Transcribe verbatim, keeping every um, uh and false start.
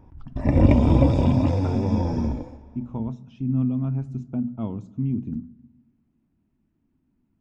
Because she no longer has to spend hours commuting.